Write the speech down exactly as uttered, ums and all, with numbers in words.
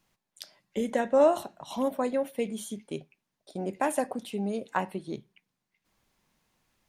Et d'abord renvoyons Félicité, qui n'est pas accoutumée à veiller.